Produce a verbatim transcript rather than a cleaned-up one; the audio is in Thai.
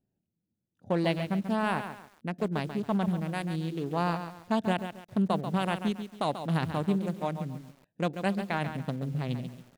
คนแรงงานข้ามชาตินักกฎหมายที่เข้ามาทำงานด้านนี้หรือว่าภาครัฐคำตอบของภาครัฐที่ตอบมาหาเขาที่มันสะท้อนถึงระบบราชการของสังคมไทยเนี่ย